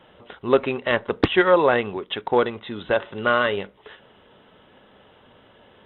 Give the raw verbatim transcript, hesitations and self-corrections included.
looking at the pure language according to Zephaniah